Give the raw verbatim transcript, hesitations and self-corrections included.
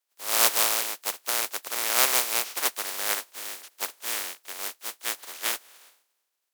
Trova importante premiarlo il nostro per i meriti sportivi che noi tutti così